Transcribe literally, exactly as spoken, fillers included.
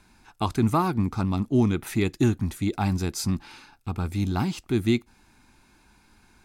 Auch den Wagen kann man ohne Pferd irgendwie einsetzen, aber wie leicht bewegt